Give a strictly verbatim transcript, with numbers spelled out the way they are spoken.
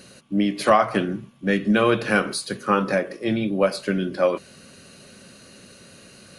Mitrokhin made no attempts to contact any Western intelligence.